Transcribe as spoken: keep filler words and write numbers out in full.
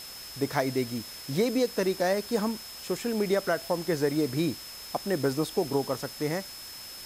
दिखाई देगी। ये भी एक तरीका है कि हम सोशल मीडिया प्लेटफॉर्म के ज़रिए भी अपने बिज़नेस को ग्रो कर सकते हैं।